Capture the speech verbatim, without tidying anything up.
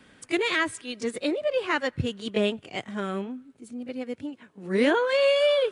I was going to ask you, does anybody have a piggy bank at home? Does anybody have a piggy? Really?